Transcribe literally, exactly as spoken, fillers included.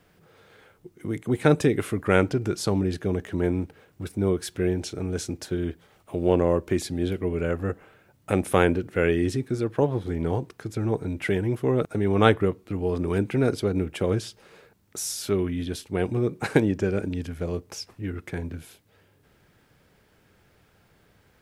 we we can't take it for granted that somebody's going to come in with no experience and listen to a one-hour piece of music or whatever and find it very easy, because they're probably not, because they're not in training for it. I mean, when I grew up, there was no internet, so I had no choice. So you just went with it and you did it and you developed your kind of